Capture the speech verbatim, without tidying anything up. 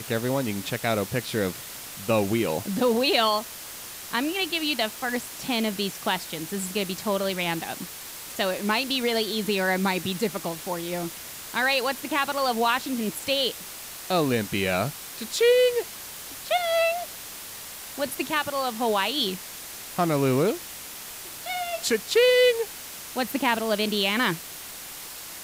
Everyone, you can check out a picture of the wheel. The wheel. I'm going to give you the first ten of these questions. This is going to be totally random. So it might be really easy or it might be difficult for you. All right, what's the capital of Washington State? Olympia. Cha-ching! Cha-ching! What's the capital of Hawaii? Honolulu. Cha-ching! Cha-ching! What's the capital of Indiana?